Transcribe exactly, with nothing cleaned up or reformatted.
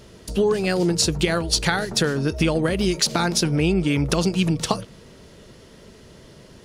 exploring elements of Geralt's character that the already expansive main game doesn't even touch.